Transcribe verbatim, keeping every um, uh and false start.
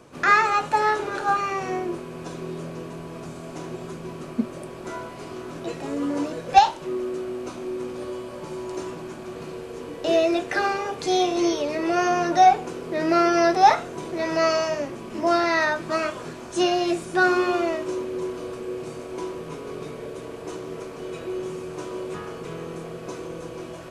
Il conquérit le monde, le monde, le monde. Moi avant, j'ai faim.